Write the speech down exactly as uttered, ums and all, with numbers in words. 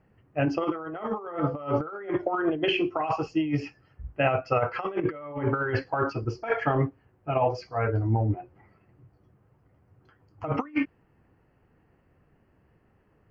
And so there are a number of uh, very important emission processes that uh, come and go in various parts of the spectrum that I'll describe in a moment. A brief